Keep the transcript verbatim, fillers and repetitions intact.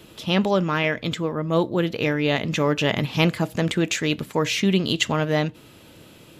Campbell and Meyer into a remote wooded area in Georgia and handcuffed them to a tree before shooting each one of them.